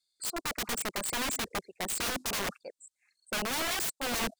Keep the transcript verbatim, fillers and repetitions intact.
su capacitación y certificación para mujeres. Seguimos con